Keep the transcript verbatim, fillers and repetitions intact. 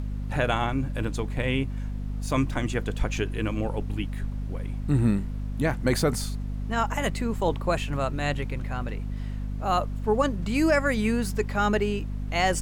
head on, and it's okay. Sometimes you have to touch it in a more oblique way. Mm-hmm. Yeah, makes sense. Now, I had a twofold question about magic and comedy. Uh, for one, do you ever use the comedy as